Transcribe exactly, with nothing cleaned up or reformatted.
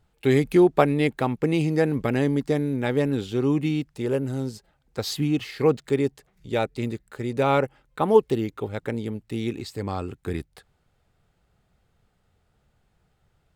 تُہۍ ہیٚکِو پنٛنہِ کمپنی ہٕنٛدٮ۪ن بنٲومٕتین نوٮ۪ن ضروٗری تیٖلن ہٕنٛز تصویٖر شر٘ودھ کٔرِتھ، یا تِہنٛدِ خٔریٖدار کمو طریقو ہٮ۪کن یم تیٖل استعمال کٔرِتھ۔